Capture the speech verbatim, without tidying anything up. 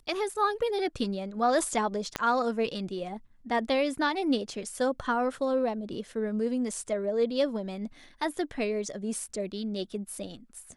It has long been an opinion well established all over India that there is not in nature so powerful a remedy for removing the sterility of women as the prayers of these sturdy naked saints.